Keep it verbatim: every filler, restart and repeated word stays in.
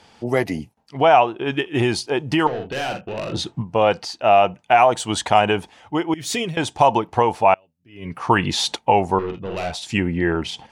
already? Well, his dear old dad was, but uh, Alex was kind of, we, we've seen his public profile be increased over the last few years.